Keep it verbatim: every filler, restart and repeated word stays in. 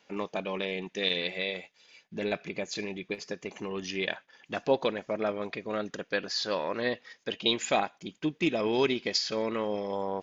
nota dolente eh, dell'applicazione di questa tecnologia. Da poco ne parlavo anche con altre persone, perché infatti tutti i lavori che sono